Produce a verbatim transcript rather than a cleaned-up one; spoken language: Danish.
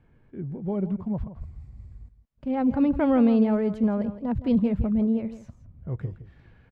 Hvor er det, du kommer fra? Okay, I'm coming from Romania originally, and I've been here for many years. Okay.